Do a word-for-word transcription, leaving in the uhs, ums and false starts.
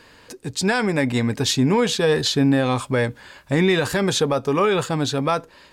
את שני המנהגים, את השינוי ש, שנערך בהם, האם להילחם בשבת או לא להילחם בשבת,